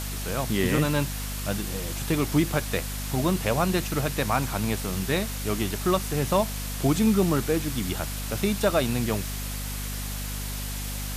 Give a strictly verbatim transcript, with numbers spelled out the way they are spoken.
있어요. 예. 기존에는 주택을 구입할 때 혹은 대환 대출을 할 때만 가능했었는데 여기 이제 플러스해서 보증금을 빼주기 위한, 그러니까 세입자가 있는 경우